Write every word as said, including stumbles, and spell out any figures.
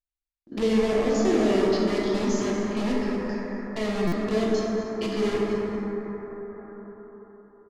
They were also known to make use of Hancock and Blunt igloo.